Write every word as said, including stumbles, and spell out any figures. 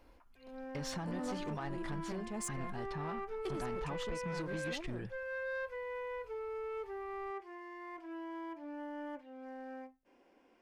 Es handelt sich um eine Kanzel, einen Altar und ein Taufbecken sowie Gestühl.